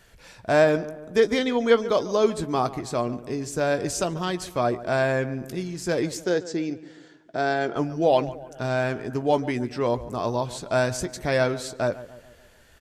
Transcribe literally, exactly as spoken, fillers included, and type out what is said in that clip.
Um, the, the only one we haven't got loads of markets on is uh, is Sam Hyde's fight. Um, he's uh, he's thirteen um, and one. Um, the one being the draw, not a loss. Uh, six K Os. Uh,